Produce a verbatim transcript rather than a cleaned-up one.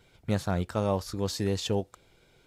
皆さんいかがお過ごしでしょうか。